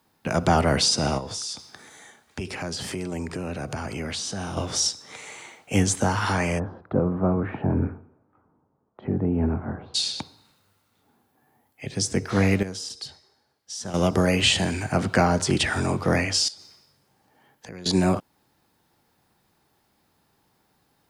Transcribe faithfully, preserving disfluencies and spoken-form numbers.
about ourselves, because feeling good about yourselves is the highest devotion to the universe. It is the greatest celebration of God's eternal grace. There is no